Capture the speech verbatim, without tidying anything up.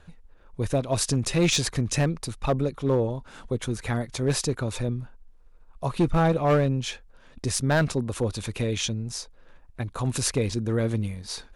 with that ostentatious contempt of public law which was characteristic of him, occupied Orange, dismantled the fortifications, and confiscated the revenues.